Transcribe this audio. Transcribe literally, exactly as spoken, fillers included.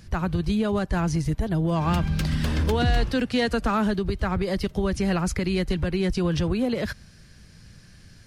التعددية وتعزيز التنوع. وتركيا تتعهد بتعبئة قواتها العسكرية البرية والجوية لإخ